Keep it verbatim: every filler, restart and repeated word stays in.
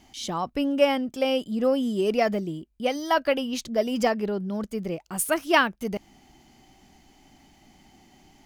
ಷಾಪಿಂಗ್‌ಗೆ ಅಂತ್ಲೇ ಇರೋ ಈ ಏರಿಯಾದಲ್ಲಿ ಎಲ್ಲಾ ಕಡೆ ಇಷ್ಟ್ ಗಲೀಜಾಗಿರೋದ್ ನೋಡ್ತಿದ್ರೆ ಅಸಹ್ಯ ಆಗ್ತಿದೆ.